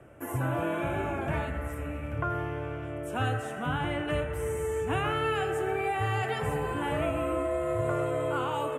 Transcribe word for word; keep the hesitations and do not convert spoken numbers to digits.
Touch my lips as red as flame. I'll